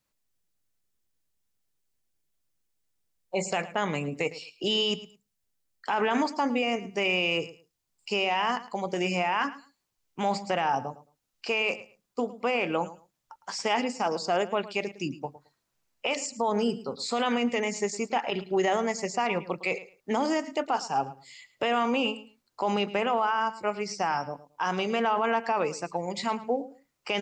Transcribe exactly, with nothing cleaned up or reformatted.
Exactamente. Y hablamos también de que ha, como te dije, ha mostrado que tu pelo, sea rizado, sea de cualquier tipo, es bonito, solamente necesita el cuidado necesario, porque no sé si a ti te pasaba, pero a mí, con mi pelo afro rizado, a mí me lavaban la cabeza con un champú que